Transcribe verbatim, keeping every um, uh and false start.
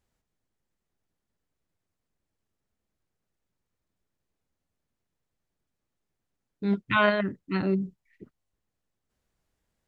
Ừ. À, à, ừ.